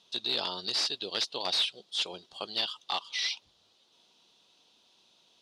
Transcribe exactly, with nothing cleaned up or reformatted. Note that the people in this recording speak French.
procéder à un essai de restauration sur une première arche.